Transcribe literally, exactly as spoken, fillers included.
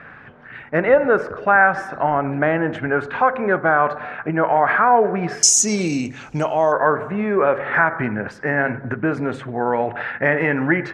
And in this class on management, it was talking about, you know, our, how we see, you know, our, our view of happiness in the business world and in retail.